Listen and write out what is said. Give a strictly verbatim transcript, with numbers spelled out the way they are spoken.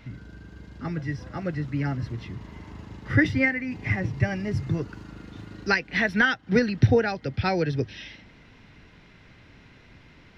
I'm gonna just I'm gonna just be honest with you. Christianity has done this book, like, has not really poured out the power of this book.